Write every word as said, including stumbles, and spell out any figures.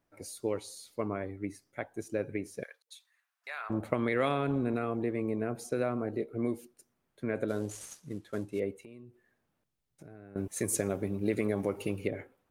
a source for my re- practice-led research. Yeah, I'm from Iran, and now I'm living in Amsterdam. I, li- I moved to Netherlands in twenty eighteen, and since then I've been living and working here.